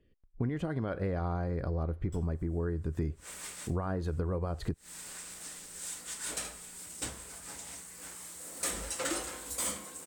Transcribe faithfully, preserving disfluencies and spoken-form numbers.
When you're talking about A I, a lot of people might be worried that the rise of the robots could...